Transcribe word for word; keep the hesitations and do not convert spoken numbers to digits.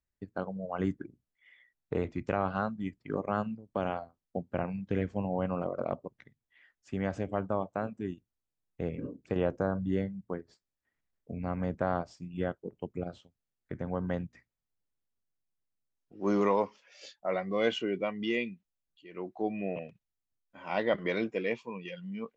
está como malito. Y, eh, estoy trabajando y estoy ahorrando para comprar un teléfono bueno, la verdad, porque sí me hace falta bastante y eh, sería también pues una meta así a corto plazo que tengo en mente. Uy, bro, hablando de eso, yo también quiero como, ajá, cambiar el teléfono. Ya el mío,